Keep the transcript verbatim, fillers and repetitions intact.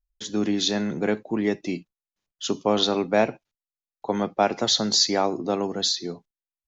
és d'origen grecollatí, s'oposa al verb com a part essencial de l'oració.